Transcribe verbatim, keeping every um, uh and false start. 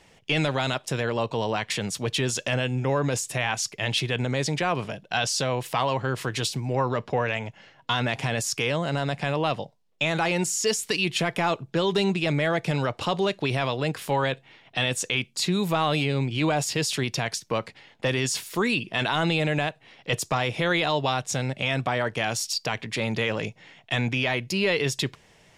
in the run up to their local elections, which is an enormous task. And she did an amazing job of it. Uh, so follow her for just more reporting on that kind of scale and on that kind of level. And I insist that you check out Building the American Republic. We have a link for it, and it's a two-volume U S history textbook that is free and on the internet. It's by Harry L. Watson and by our guest, Doctor Jane Daly. And the idea is to